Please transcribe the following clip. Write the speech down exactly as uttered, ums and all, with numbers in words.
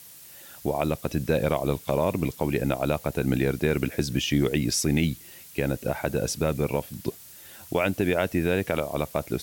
وعلقت الدائرة على القرار بالقول أن علاقة الملياردير بالحزب الشيوعي الصيني كانت أحد أسباب الرفض، وعن تبعات ذلك على العلاقات